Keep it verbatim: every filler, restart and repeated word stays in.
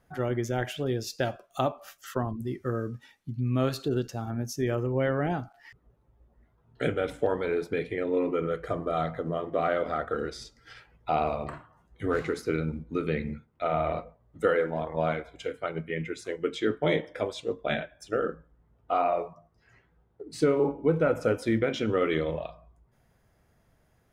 drug is actually a step up from the herb. Most of the time, it's the other way around. And metformin is making a little bit of a comeback among biohackers um, who are interested in living uh, very long lives, which I find to be interesting. But to your point, it comes from a plant. It's an herb. Um, so with that said, so you mentioned rhodiola.